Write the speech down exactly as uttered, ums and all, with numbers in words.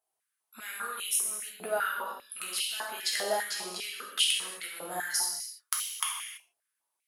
Manvuuli esimbiddwawo ng'ekipande ekya langi enjeru kitunudde mu maaso.